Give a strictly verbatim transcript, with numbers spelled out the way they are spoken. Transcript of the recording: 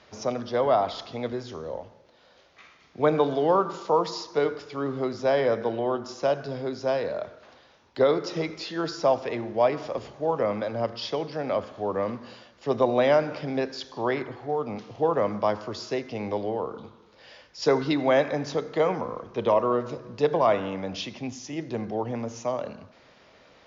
son of Joash, king of Israel. When the Lord first spoke through Hosea, the Lord said to Hosea, "Go take to yourself a wife of whoredom and have children of whoredom, for the land commits great whoredom by forsaking the Lord." So he went and took Gomer, the daughter of Diblaim, and she conceived and bore him a son.